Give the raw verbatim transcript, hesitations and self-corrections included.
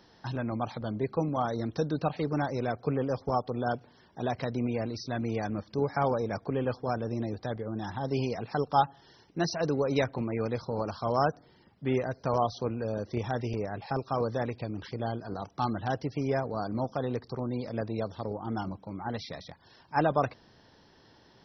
أهلا ومرحبا بكم، ويمتد ترحيبنا إلى كل الإخوة طلاب الأكاديمية الإسلامية المفتوحة وإلى كل الإخوة الذين يتابعون هذه الحلقة. نسعد وإياكم أيها الإخوة والأخوات بالتواصل في هذه الحلقة، وذلك من خلال الأرقام الهاتفية والموقع الإلكتروني الذي يظهر أمامكم على الشاشة. على بركة